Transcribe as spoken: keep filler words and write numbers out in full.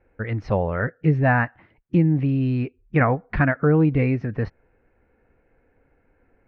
in solar is that in the, you know, kind of early days of this